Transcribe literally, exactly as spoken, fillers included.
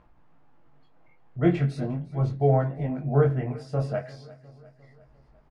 Richardson was born in Worthing, Sussex.